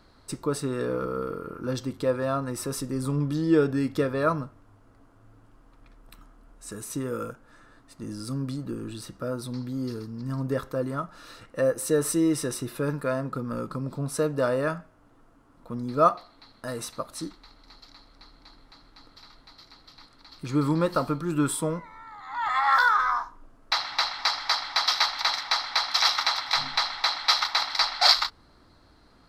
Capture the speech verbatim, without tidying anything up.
C'est quoi, c'est euh, l'âge des cavernes, et ça c'est des zombies euh, des cavernes. C'est assez... Euh, c'est des zombies de, je sais pas, zombies euh, néandertaliens. Euh, c'est assez, c'est assez fun quand même comme, euh, comme concept derrière. Qu'on y va. Allez, c'est parti. Je vais vous mettre un peu plus de son.